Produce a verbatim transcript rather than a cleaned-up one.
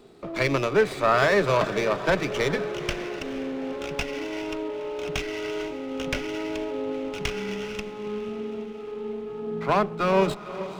A payment of this size ought to be authenticated. Pronto.